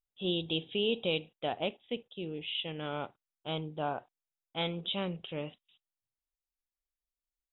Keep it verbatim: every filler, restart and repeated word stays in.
He defeated the Executioner and the Enchantress.